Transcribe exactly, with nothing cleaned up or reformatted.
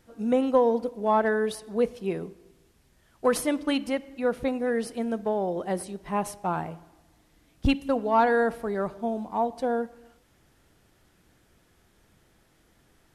mingled waters with you, or simply dip your fingers in the bowl as you pass by. Keep the water for your home altar